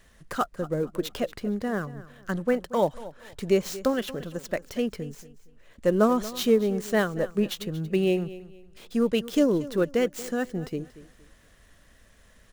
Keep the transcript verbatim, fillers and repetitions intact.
cut the rope which kept him down, and went off, to the astonishment of the spectators, the last cheering sound that reached him being, "He will be killed to a dead certainty."